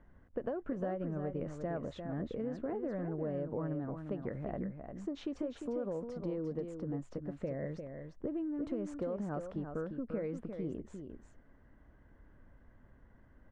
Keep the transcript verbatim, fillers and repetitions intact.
But though presiding over the establishment, it is rather in the way of ornamental figurehead, since she takes little to do with its domestic affairs, leaving them to a skilled housekeeper who carries the keys.